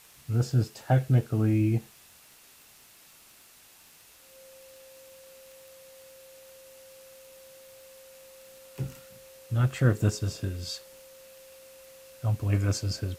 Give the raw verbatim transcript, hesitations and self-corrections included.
This is technically not sure if this is his. I don't believe this is his